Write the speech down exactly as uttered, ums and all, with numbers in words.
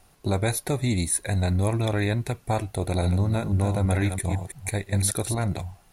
La besto vivis en la nordorienta parto de la nuna Nordameriko kaj en Skotlando.